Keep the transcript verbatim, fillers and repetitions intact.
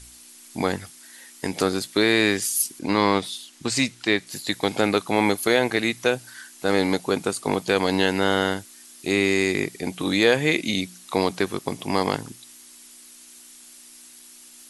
Bueno, entonces pues nos, pues sí, te, te estoy contando cómo me fue, Angelita. También me cuentas cómo te va mañana eh, en tu viaje y cómo te fue con tu mamá.